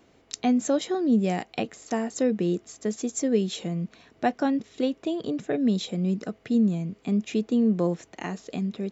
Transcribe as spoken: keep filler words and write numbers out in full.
And social media exacerbates the situation by conflating information with opinion and treating both as entertainment.